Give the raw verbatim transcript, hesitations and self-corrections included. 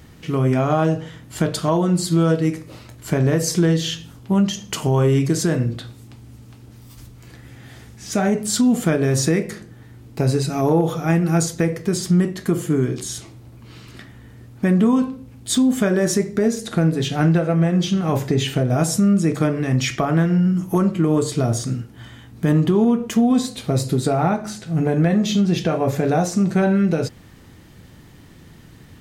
loyal, vertrauenswürdig, verlässlich und treu gesinnt. Sei zuverlässig, das ist auch ein Aspekt des Mitgefühls. Wenn du zuverlässig bist, können sich andere Menschen auf dich verlassen, sie können entspannen und loslassen. Wenn du tust, was du sagst, und wenn Menschen sich darauf verlassen können, dass